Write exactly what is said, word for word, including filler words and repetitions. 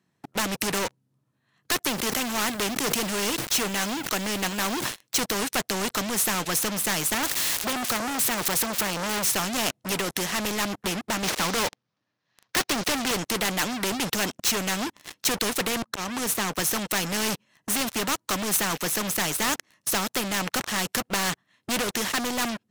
ba mươi tư độ. Các tỉnh từ Thanh Hóa đến Thừa Thiên Huế, chiều nắng, có nơi nắng nóng, chiều tối và tối có mưa rào và dông rải rác, đêm có mưa rào và dông vài nơi, gió nhẹ, nhiệt độ từ hai mươi lăm đến ba mươi sáu độ. Các tỉnh ven biển từ Đà Nẵng đến Bình Thuận, chiều nắng, chiều tối và đêm có mưa rào và dông vài nơi, riêng phía Bắc có mưa rào và dông rải rác, gió Tây Nam cấp hai, cấp ba, nhiệt độ từ hai mươi lăm